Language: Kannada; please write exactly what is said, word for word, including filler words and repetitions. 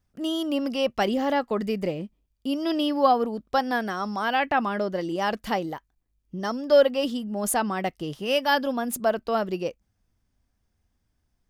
ಕಂಪ್ನಿ ನಿಮ್ಗೆ ಪರಿಹಾರ ಕೊಡ್ದಿದ್ರೆ, ಇನ್ನು ನೀವು ಅವ್ರ್ ಉತ್ಪನ್ನನ ಮಾರಾಟ ಮಾಡೋದ್ರಲ್ಲಿ ಅರ್ಥ ಇಲ್ಲ. ನಮ್ದೋರ್ಗೆ ಹೀಗ್ ಮೋಸ ಮಾಡಕ್ಕೆ ಹೇಗಾದ್ರೂ ಮನ್ಸ್ ಬರತ್ತೋ ಅವ್ರಿಗೆ!